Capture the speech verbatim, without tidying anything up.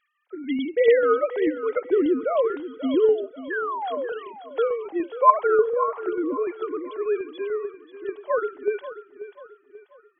Be here, his father, who he's related to, is part of this.